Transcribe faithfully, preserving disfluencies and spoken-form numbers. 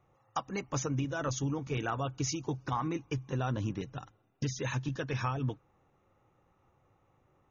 अपने पसंदीदा रसूलों के अलावा किसी को कामिल इत्तला नहीं देता, जिससे हकीकत हाल